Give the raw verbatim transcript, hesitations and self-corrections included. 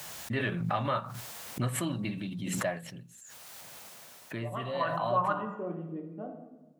Bilirim ama nasıl bir bilgi istersiniz? Vezire Daha, daha altın... ne söyleyeceksin?